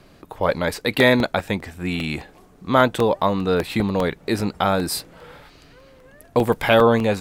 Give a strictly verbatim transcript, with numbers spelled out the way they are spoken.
quite nice. Again, I think the mantle on the humanoid isn't as overpowering as